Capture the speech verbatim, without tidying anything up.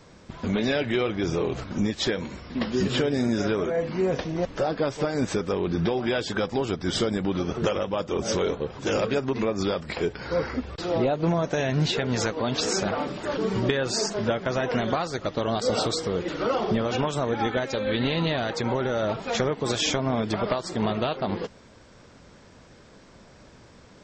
Меня Георгий зовут. Ничем. Ничего они не сделают. Так останется это будет. Долг ящик отложат, и все, они будут дорабатывать свое. Опять будут брать взятки. Я думаю, это ничем не закончится. Без доказательной базы, которая у нас отсутствует, невозможно выдвигать обвинения, а тем более человеку, защищенному депутатским мандатом.